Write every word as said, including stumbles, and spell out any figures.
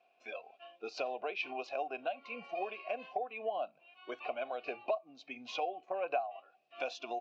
The celebration was held in nineteen forty and forty-one, with commemorative buttons being sold for a dollar. Festival